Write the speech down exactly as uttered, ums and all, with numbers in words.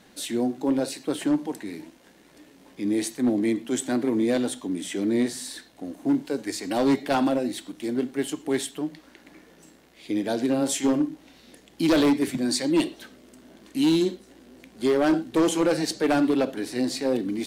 Con la situación porque en este momento están reunidas las comisiones conjuntas de Senado y Cámara discutiendo el presupuesto general de la Nación y la ley de financiamiento, y llevan dos horas esperando la presencia del ministro